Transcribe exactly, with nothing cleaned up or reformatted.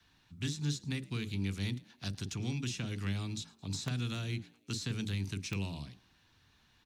business networking event at the Toowoomba Showgrounds on Saturday, the seventeenth of July.